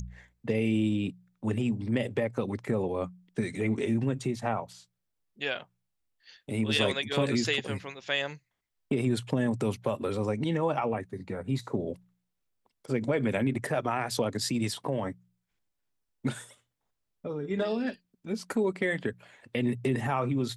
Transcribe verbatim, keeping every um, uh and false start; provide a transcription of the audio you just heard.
they when he met back up with Killua, they, they went to his house. Yeah. And he well, was yeah, like, when they go to save him from the fam. Yeah, he was playing with those butlers. I was like, you know what? I like this guy. He's cool. I was like, wait a minute, I need to cut my eye so I can see this coin. I was like, you know what? This is a cool character. And and how he was